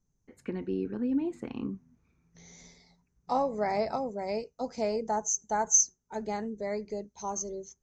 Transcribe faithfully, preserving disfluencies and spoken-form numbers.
it's going to be really amazing. All right, all right. Okay, that's that's again very good positive